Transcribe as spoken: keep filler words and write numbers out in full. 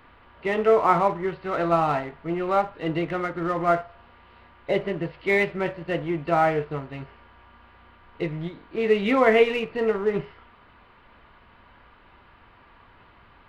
Kendall, I hope you're still alive. When you left and didn't come back to Roblox, it sent the scariest message that you died or something. If you, either you or Haley, it's in the ring.